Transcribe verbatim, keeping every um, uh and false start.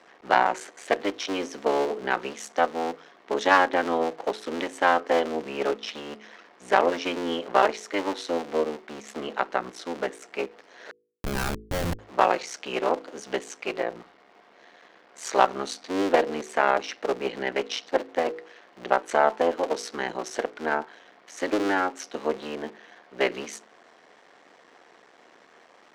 vás srdečně zvou na výstavu pořádanou k osmdesátému výročí založení Valašského souboru písní a tanců Beskyd názvem Valašský rok s Beskydem. Slavnostní vernisáž proběhne ve čtvrtek dvacátého osmého srpna v sedmnáct hodin ve výstavě